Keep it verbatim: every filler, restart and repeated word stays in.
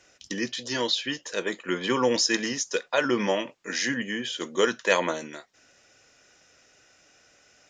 Il étudie ensuite avec le violoncelliste allemand Julius Goltermann.